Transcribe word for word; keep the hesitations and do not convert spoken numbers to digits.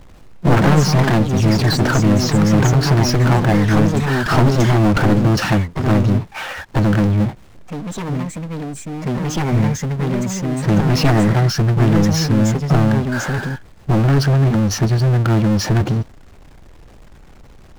我当时感觉就是特别深，当时的身高感觉好几个我可能都踩不到底那种感觉。对，而且我们当时那个泳池，对，而且我们当时那个泳池，对，而且我们当时那个泳池，呃，我们当时那个泳池就是那个泳池的底。